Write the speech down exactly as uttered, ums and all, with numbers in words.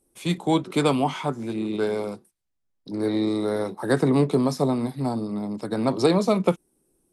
في كود كده موحد لل... للحاجات اللي ممكن مثلا ان احنا نتجنب، زي مثلا